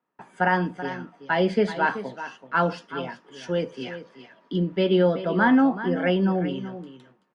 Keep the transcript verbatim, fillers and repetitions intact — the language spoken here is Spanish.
Francia, Países Bajos, Austria, Suecia, Imperio Otomano y Reino Unido.